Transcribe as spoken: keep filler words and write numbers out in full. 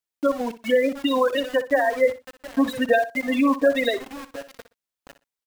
muujiyey intii uu xilka ka hayay dugsigaasi miyuu gabilay